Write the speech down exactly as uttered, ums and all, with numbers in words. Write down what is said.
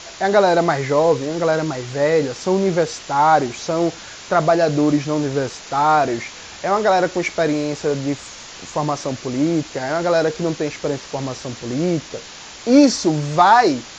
É a galera mais jovem, é a galera mais velha, são universitários, são trabalhadores não universitários, é uma galera com experiência de formação política, é uma galera que não tem experiência de formação política. Isso vai